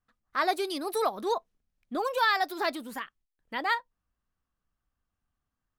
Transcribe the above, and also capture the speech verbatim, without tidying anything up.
阿拉就认侬做老大，侬叫阿拉做啥就做啥，哪能？